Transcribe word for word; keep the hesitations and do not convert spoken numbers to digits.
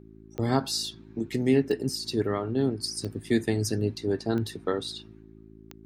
Perhaps we can meet at the Institute around noon, since I have a few things I need to attend to first.